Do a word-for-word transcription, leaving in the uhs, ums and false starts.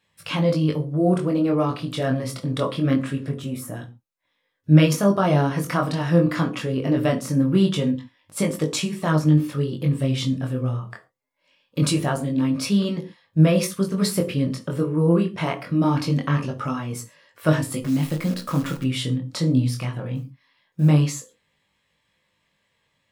Kennedy award-winning Iraqi journalist and documentary producer. Maysel Bayar has covered her home country and events in the region since the two thousand three invasion of Iraq. In two thousand nineteen, Mace was the recipient of the Rory Peck Martin Adler Prize for her significant contribution to news gathering. Mace,